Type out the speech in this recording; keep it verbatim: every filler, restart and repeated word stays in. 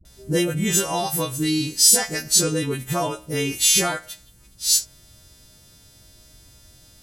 They would use it off of the second, so they would call it a sharp